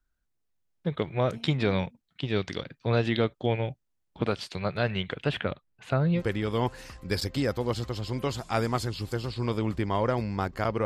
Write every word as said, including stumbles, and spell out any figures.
なんか、まあ、近所の、近所のっていうか、同じ学校の子たちとな何人か、確かさん、よん periodo de sequía. Todos estos asuntos, además en sucesos, uno de última hora, un macabro